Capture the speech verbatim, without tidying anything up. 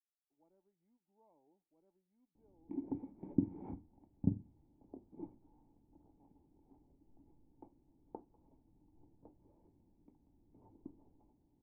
whatever you grow, whatever you build.